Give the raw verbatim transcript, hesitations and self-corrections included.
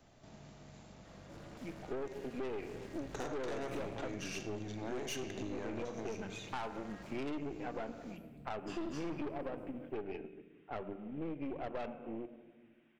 Ukakhala phezulu ngiya akumgeni abantu akuniki abantu imisebenzi akuniki abantu